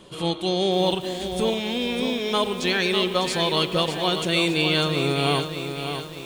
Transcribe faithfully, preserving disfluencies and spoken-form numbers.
فطور ثم ارجع البصر كرتين ينقلب